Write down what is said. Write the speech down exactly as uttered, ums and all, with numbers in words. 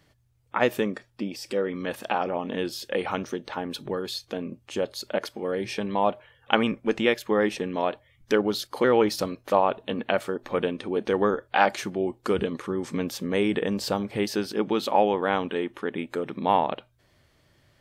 I think the Scary Myth add-on is a hundred times worse than Jet's Exploration mod. I mean, with the Exploration mod, there was clearly some thought and effort put into it. There were actual good improvements made in some cases. It was all around a pretty good mod.